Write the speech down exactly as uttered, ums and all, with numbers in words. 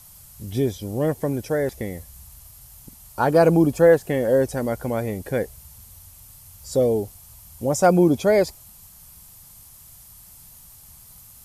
just run from the trash can. I gotta move the trash can every time I come out here and cut. So once I move the trash